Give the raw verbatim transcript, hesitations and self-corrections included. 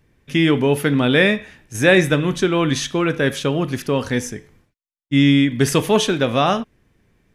כי הוא באופן מלא, זה ההזדמנות שלו לשקול את האפשרות לפתוח עסק. כי בסופו של דבר,